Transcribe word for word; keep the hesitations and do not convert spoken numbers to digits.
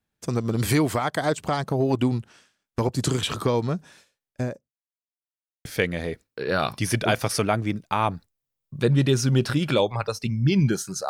Dan hebben we hem veel vaker uitspraken horen doen waarop hij terug is gekomen. Uh, Fänge, hey. Ja. Die sind einfach so lang wie ein Arm. Wenn wir der Symmetrie glauben, hat das Ding mindestens